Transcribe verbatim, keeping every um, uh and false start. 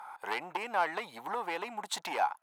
ரெண்டே நாள்ல இவ்ளோ வேலை முடிச்சிட்டியா?